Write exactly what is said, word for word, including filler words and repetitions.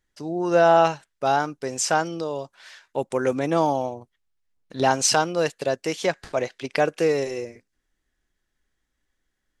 dudas, van pensando o por lo menos lanzando estrategias para explicarte